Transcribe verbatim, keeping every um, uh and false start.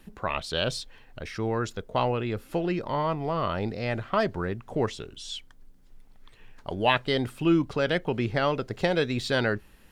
process assures the quality of fully online and hybrid courses. A walk-in flu clinic will be held at the Kennedy Center.